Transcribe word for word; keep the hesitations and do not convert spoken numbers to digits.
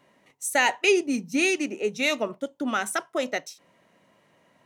Sa ɓeydi jeeɗiɗi e jeegom tottuma sappo e tati.